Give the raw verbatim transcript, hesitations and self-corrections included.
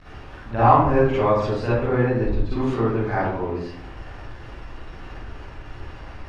Downhill trucks are separated into two further categories.